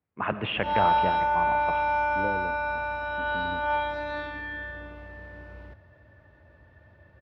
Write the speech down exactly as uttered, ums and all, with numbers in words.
محدش شجعك يعني بمعنى اصح؟ لا لا.